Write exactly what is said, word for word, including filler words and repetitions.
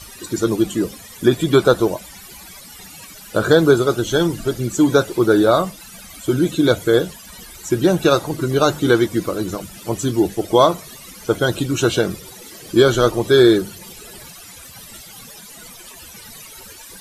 parce que sa nourriture, l'étude de ta Torah. Lachen Bezrat Hashem, vous faites une Seudat Odaya, celui qui l'a fait, c'est bien qu'il raconte le miracle qu'il a vécu, par exemple, en Tzibour. Pourquoi? Ça fait un Kiddush Hashem. Hier, j'ai raconté